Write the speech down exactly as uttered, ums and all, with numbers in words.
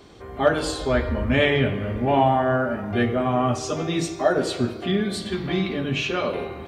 Artists like Monet and Renoir and Degas, some of these artists refuse to be in a show.